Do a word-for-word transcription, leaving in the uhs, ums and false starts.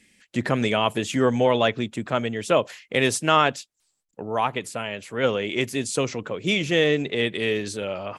to come to the office, you are more likely to come in yourself. And it's not rocket science, really. It's it's social cohesion. It is uh,